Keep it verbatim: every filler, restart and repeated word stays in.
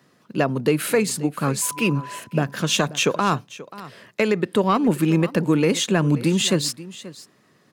לעמודי פייסבוק העוסקים בהכחשת שואה. אלה בתורם מובילים את הגולש לעמודים של